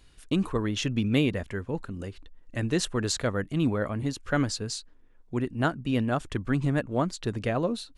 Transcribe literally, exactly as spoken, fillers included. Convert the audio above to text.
If inquiry should be made after Wolkenlicht, and this were discovered anywhere on his premises, would it not be enough to bring him at once to the gallows?